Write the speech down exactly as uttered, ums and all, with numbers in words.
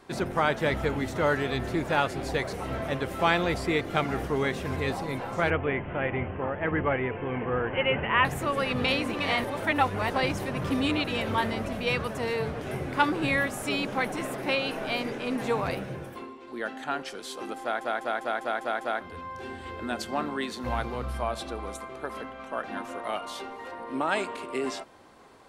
This is a project that we started in two thousand six, and to finally see it come to fruition is incredibly exciting for everybody at Bloomberg. It is absolutely amazing, and we're in a place for the community in London to be able to come here, see, participate, and enjoy. We are conscious of the fact, fact, fact, fact, fact, fact, fact, and that's one reason why Lord Foster was the perfect partner for us. Mike is